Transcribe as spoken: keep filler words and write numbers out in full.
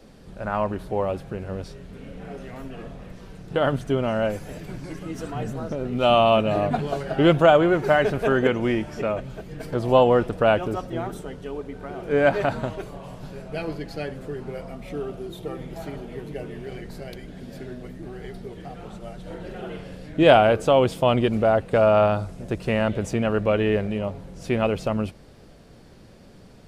an hour before, I was pretty nervous. How's your arm doing? Your arm's doing all right. Need some ice last week? No, no. We've been pra- we've been practicing for a good week, so it was well worth the practice. Built up the arm strength, Joe would be proud. Yeah. That was exciting for you, but I'm sure the starting the season here has got to be really exciting considering what you were able to accomplish last year. Yeah, it's always fun getting back uh, to camp and seeing everybody and, you know, seeing how their summers